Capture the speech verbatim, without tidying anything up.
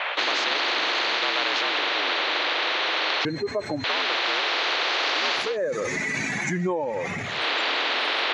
passer dans la région de Pau. Je ne peux pas comprendre que nos frères du Nord